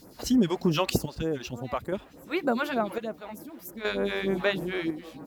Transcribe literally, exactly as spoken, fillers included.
Si, mais beaucoup de gens qui sont censés les chansons par cœur. Oui, bah moi j'avais un peu d'appréhension parce que euh, bah, je,